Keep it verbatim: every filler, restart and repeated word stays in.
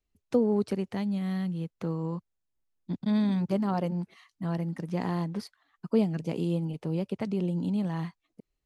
Tuh ceritanya gitu. Mm-mm, dia nawarin nawarin kerjaan, terus aku yang ngerjain gitu ya. Kita di link inilah,